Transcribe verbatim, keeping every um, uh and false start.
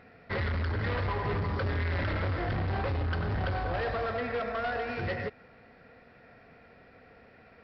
Amiga Mari